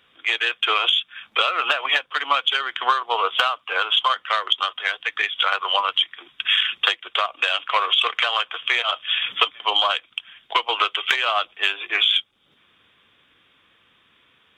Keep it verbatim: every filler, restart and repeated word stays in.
get it to us. But other than that, we had pretty much every convertible that's out there. The Smart Car was not there. I think they still have the one that you can take the top down. Kind of, sort of, kind of like the Fiat. Some people might quibble that the Fiat is, is